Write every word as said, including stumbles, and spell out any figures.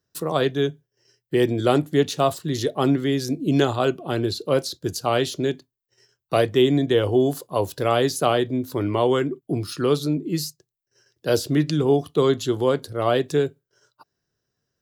Freude werden landwirtschaftliche Anwesen innerhalb eines Orts bezeichnet, bei denen der Hof auf drei Seiten von Mauern umschlossen ist. Das mittelhochdeutsche Wort Reite